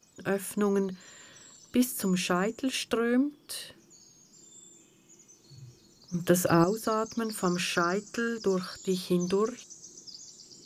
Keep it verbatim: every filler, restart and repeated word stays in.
Öffnungen bis zum Scheitel strömt. Und das Ausatmen vom Scheitel durch dich hindurch